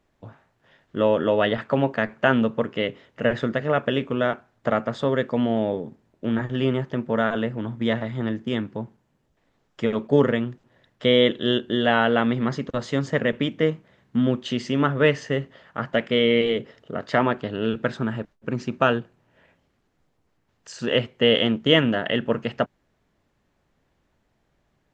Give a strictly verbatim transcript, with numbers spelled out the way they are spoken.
lo, lo vayas como captando, porque resulta que la película trata sobre como unas líneas temporales, unos viajes en el tiempo que ocurren, que l- la, la misma situación se repite muchísimas veces hasta que la chama, que es el personaje principal, s- este, entienda el por qué está.